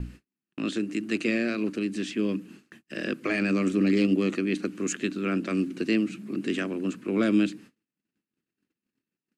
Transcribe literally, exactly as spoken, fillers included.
en el sentit que la utilització plena d'una llengua que havia estat proscrita durant tant de temps plantejava alguns problemes.